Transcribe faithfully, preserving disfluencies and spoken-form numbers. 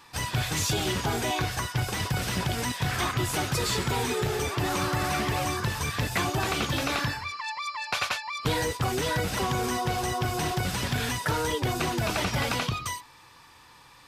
尻尾で挨拶してるのかわいいなにゃんこにゃんこ恋の物語